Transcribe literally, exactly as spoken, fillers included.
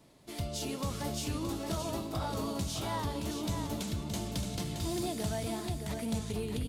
Чего хочу, то получаю. Мне говорят, так неприлично.